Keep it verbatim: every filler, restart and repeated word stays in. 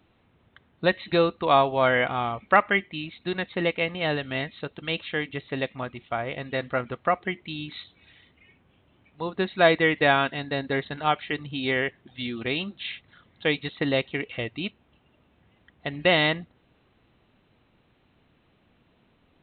Let's go to our uh, properties. Do not select any elements. So to make sure, just select modify. And then from the properties, move the slider down. And then there's an option here, view range. So you just select your edit. And then